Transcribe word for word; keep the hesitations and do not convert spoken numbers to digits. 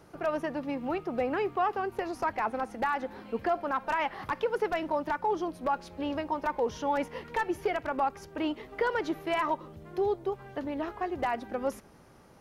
Para você dormir muito bem, não importa onde seja a sua casa, na cidade, no campo, na praia, aqui você vai encontrar conjuntos box spring, vai encontrar colchões, cabeceira para box spring, cama de ferro, tudo da melhor qualidade para você.